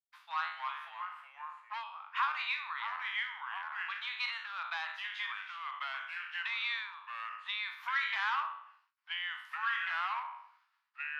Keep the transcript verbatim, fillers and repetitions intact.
Quiet. Quiet. Four. Four. Well, how do you react? How do you react? When you get into a bad situation, you get into a bad, you get do you, do you freak out? Do you freak out?